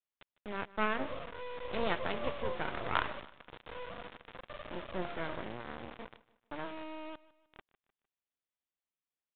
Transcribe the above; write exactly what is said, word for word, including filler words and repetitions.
Not fun? Yes, I get this on a lot. This is, um,